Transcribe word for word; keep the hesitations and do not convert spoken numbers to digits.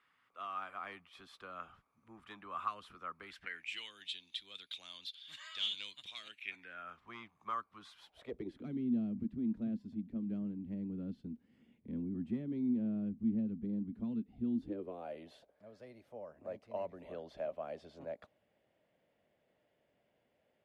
Uh, I just uh, moved into a house with our bass player George and two other clowns down in Oak Park, and uh, we Mark was skipping. I mean, uh, between classes, he'd come down and hang with us, and and we were jamming. Uh, we had a band. We called it Hills Have Eyes. That was eighty-four. Like Auburn Hills Have Eyes, isn't that?